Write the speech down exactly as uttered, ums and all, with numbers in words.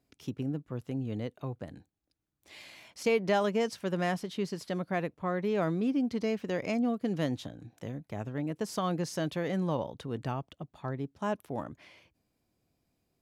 keeping the birthing unit open. State delegates for the Massachusetts Democratic Party are meeting today for their annual convention. They're gathering at the Tsongas Center in Lowell to adopt a party platform.